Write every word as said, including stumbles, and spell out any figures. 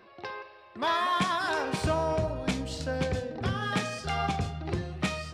My